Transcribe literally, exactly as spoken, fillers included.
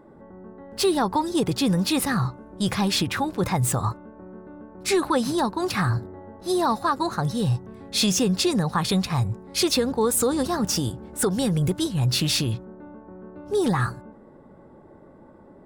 制药工业的智能制造已开始初步探索，智慧医药工厂、医药化工行业实现智能化生产，是全国所有药企所面临的必然趋势。密朗